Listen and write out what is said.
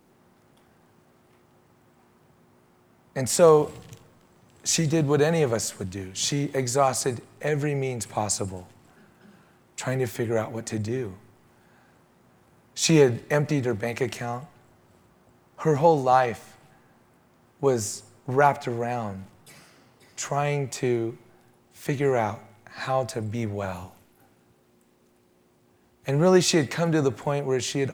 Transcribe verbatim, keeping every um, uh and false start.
And so she did what any of us would do. She exhausted every means possible, trying to figure out what to do. She had emptied her bank account. Her whole life was wrapped around trying to figure out how to be well. And really, she had come to the point where she had